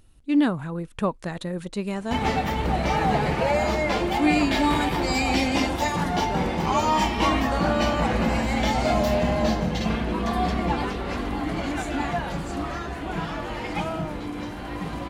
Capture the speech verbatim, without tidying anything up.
You know how we've talked that over together.